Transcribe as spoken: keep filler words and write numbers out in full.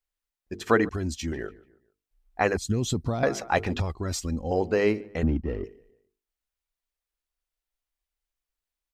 It's Freddie Prinze Junior And it's no surprise I can talk wrestling all day, any day.